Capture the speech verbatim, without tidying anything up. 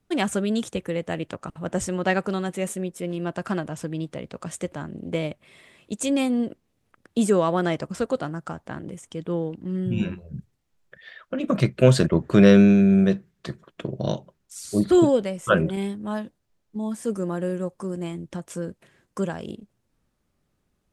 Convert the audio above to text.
に遊びに来てくれたりとか、私も大学の夏休み中にまたカナダ遊びに行ったりとかしてたんで、いちねん以上会わないとかそういうことはなかったんですけど、ううん。ん。これ今結婚してろくねんめってことは、おいくつそうでぐすらいの時ね。ま、もうすぐ丸ろくねん経つぐらい